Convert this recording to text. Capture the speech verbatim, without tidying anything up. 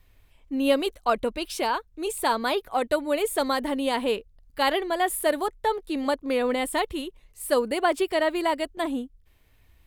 नियमित ऑटोपेक्षा मी सामायिक ऑटोमुळे समाधानी आहे, कारण मला सर्वोत्तम किंमत मिळवण्यासाठी सौदेबाजी करावी लागत नाही.